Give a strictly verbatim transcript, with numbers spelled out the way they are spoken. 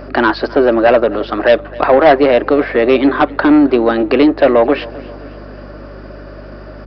ganacsatada magaalada Dhuusamareeb waxa uu raadiyaha erga u sheegay in habkan diiwaangelinta loogu